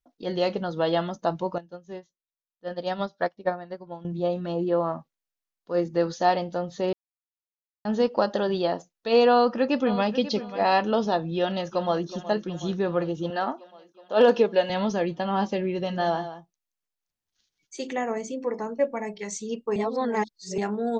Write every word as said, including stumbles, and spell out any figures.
y el día que nos vayamos tampoco. Entonces tendríamos prácticamente como un día y medio pues de usar. Entonces, chance cuatro días. Pero creo que primero hay que checar los aviones, como dijiste al principio, porque si no, todo lo que planeamos ahorita no va a servir de nada. Sí, claro, es importante para que así pues ya nos digamos